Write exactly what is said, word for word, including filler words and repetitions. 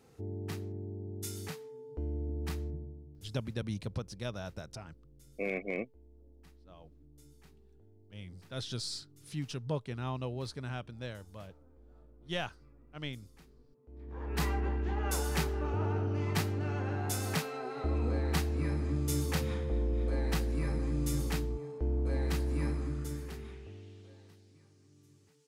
W W E could put together at that time. Mm-hmm. So, I mean, that's just future booking. I don't know what's going to happen there, but yeah, I mean,